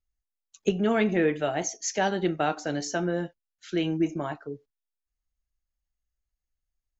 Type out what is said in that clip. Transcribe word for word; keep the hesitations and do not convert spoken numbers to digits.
Ignoring her advice, Scarlett embarks on a summer fling with Michael.